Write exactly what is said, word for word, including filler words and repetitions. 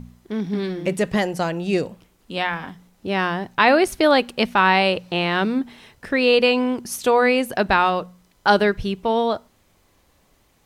Mm-hmm. It depends on you. Yeah. Yeah. I always feel like if I am creating stories about other people,